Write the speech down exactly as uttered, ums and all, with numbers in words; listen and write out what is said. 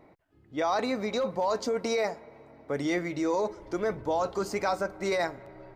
यार ये वीडियो बहुत छोटी है पर ये वीडियो तुम्हें बहुत कुछ सिखा सकती है।